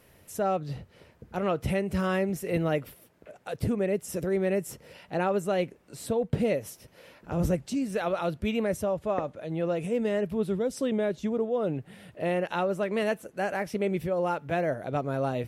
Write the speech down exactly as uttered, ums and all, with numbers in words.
subbed, I don't know, ten times in like uh, two minutes, three minutes. And I was like so pissed. I was like, Jesus, I, I was beating myself up. And you're like, hey, man, if it was a wrestling match, you would have won. And I was like, man, that's that actually made me feel a lot better about my life.